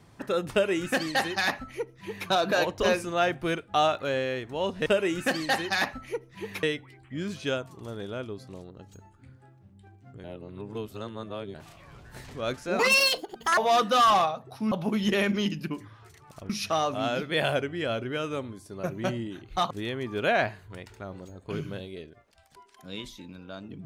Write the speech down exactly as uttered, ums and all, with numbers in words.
Da reisimizin Otosniper e, Wallhead reisimizin tek yüz can. Lan helal olsun amına koyayım. Nereden Rubros'dan daha güzel. Baksana. Havada bu yemiydi. Kuş abi. Harbi harbi harbi adammışsın harbi. Bu yemiydi re. Reklamına koymaya geldim. Ay sinirlendim.